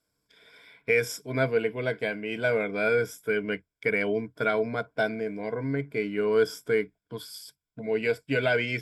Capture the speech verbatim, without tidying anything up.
Es una película que a mí, la verdad, este, me creó un trauma tan enorme que yo, este, pues, como yo, yo la vi